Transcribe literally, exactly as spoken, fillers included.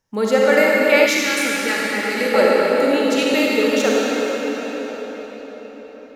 म्हजे कडेन कॅश ना सद्याक अवेलेबल तुमी जी पे दिवंक शकता